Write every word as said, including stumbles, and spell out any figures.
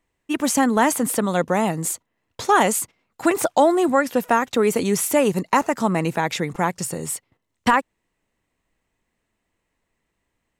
eighty percent less than similar brands. Plus, Quince only works with factories that use safe and ethical manufacturing practices. Pack